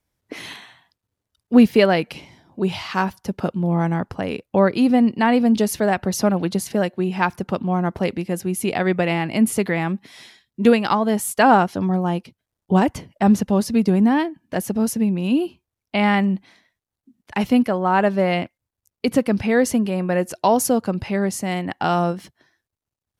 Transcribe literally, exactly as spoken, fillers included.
we feel like we have to put more on our plate, or even not even just for that persona. We just feel like we have to put more on our plate because we see everybody on Instagram doing all this stuff. And we're like, what? I'm supposed to be doing that? That's supposed to be me? And I think a lot of it, it's a comparison game, but it's also a comparison of